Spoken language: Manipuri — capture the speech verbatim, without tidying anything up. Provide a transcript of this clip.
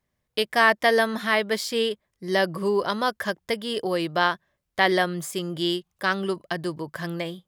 ꯑꯦꯀꯥ ꯇꯂꯝ ꯍꯥꯏꯕꯁꯤ ꯂꯘꯨ ꯑꯃꯈꯛꯇꯒꯤ ꯑꯣꯏꯕ ꯇꯥꯂꯝꯁꯤꯡꯒꯤ ꯀꯥꯡꯂꯨꯞ ꯑꯗꯨꯕꯨ ꯈꯪꯅꯩ꯫